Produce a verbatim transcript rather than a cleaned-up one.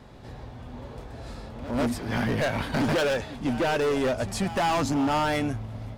Well, that's, yeah, yeah. You've got a you've got a, a two thousand nine